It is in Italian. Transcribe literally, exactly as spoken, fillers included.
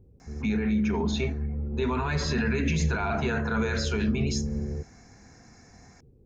I religiosi devono essere registrati attraverso il ministero